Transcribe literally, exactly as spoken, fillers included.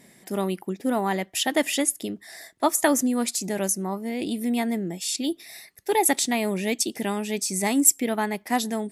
literaturą i kulturą, ale przede wszystkim powstał z miłości do rozmowy i wymiany myśli, które zaczynają żyć i krążyć, zainspirowane każdą